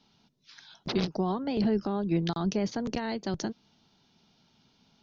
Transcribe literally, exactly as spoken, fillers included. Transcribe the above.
如果未去過元朗嘅新界就真